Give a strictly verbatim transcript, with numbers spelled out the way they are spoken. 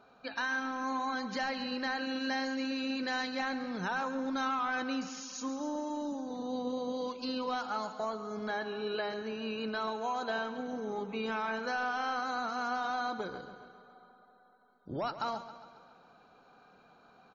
أنجينا الذين ينهون عن السوء وأخذنا الذين ظلموا بعذاب وأخذنا